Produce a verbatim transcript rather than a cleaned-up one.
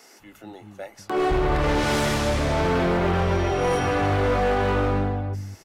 View from me. Thanks.